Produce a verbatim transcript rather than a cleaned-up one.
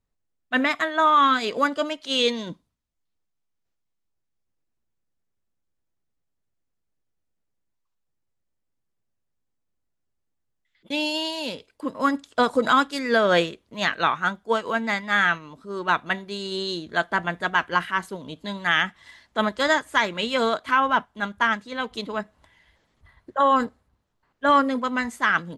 มันไม่อร่อยอ้วนก็ไม่กินนี่คุณอ้วนเออคุณอ้อกินเลยเนี่ยหล่อฮังกล้วยอ้วนแนะนำคือแบบมันดีแล้วแต่มันจะแบบราคาสูงนิดนึงนะแต่มันก็จะใส่ไม่เยอะเท่าแบบน้ำตาลที่เรากินทุกวันโลโลหนึ่งประมาณสามถึง